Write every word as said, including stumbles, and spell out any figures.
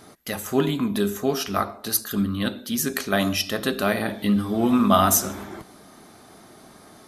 Der vorliegende Vorschlag diskriminiert diese kleinen Städte daher in hohem Maße.